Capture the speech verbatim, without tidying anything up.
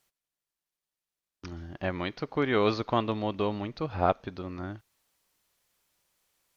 É muito curioso quando mudou muito rápido, né?